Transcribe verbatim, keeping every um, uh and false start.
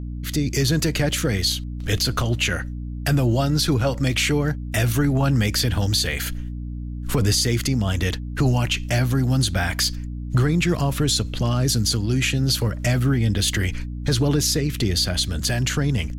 Safety isn't a catchphrase, it's a culture. And the ones who help make sure everyone makes it home safe. For the safety-minded who watch everyone's backs, Grainger offers supplies and solutions for every industry, as well as safety assessments and training.